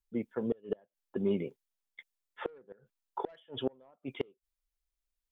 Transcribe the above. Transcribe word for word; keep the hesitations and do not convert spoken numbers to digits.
be permitted at the meeting. Further, questions will not be taken